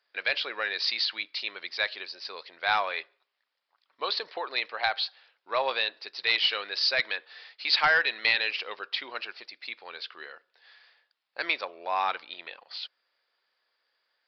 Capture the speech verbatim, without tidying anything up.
and eventually running a C-suite team of executives in Silicon Valley. Most importantly, and perhaps relevant to today's show in this segment, he's hired and managed over two hundred fifty people in his career. That means a lot of emails.